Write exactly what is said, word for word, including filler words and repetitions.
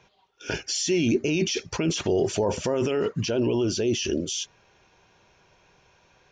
See H principle for further generalizations.